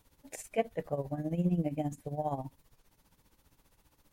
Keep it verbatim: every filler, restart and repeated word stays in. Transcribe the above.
skeptical when leaning against the wall.